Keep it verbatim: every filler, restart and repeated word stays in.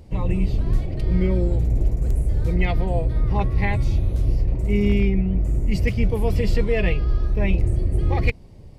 Talis, o meu, da minha avó Hot Hatch, e isto aqui para vocês saberem, tem qualquer